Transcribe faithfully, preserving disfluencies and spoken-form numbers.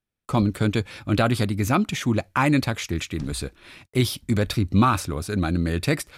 kommen könnte und dadurch ja die gesamte Schule einen Tag stillstehen müsse. Ich übertrieb maßlos in meinem Mailtext